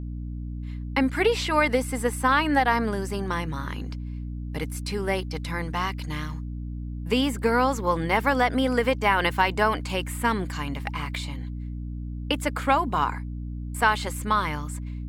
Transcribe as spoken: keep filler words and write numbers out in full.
I'm pretty sure this is a sign that I'm losing my mind, but it's too late to turn back now. These girls will never let me live it down if I don't take some kind of action. It's a crowbar. Sasha smiles,